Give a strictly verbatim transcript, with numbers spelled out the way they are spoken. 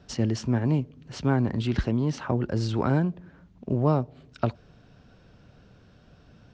اللي سمعني سمعنا إنجيل الخميس حول الزؤان و